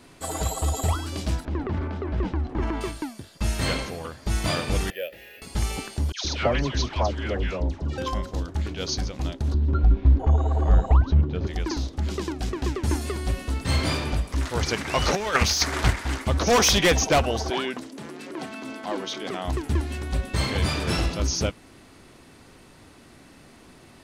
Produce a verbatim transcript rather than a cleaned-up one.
Part of me just wants to let it go. Just went for it. Jesse's up next. Alright, so Jesse gets. Of course, it, of course! Of course she gets doubles, dude! Alright, where's she getting now? Okay, that's seven.